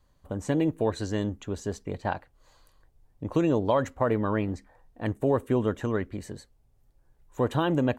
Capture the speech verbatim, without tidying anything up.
and sending forces in to assist the attack, including a large party of Marines and four field artillery pieces. For a time, the